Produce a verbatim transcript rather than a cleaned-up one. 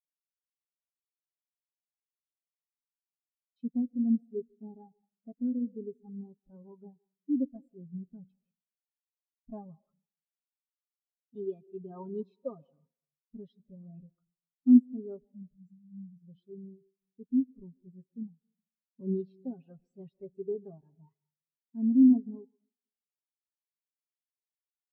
читателям Свиттера, которые были со мной от пролога и до последней точки. Пролог. «Я тебя уничтожу», — прошипел Эрик. Он стоял в импровизированном возвышении, сцепив руки за спиной. «Уничтожу все, что тебе дорого». Анри мазнул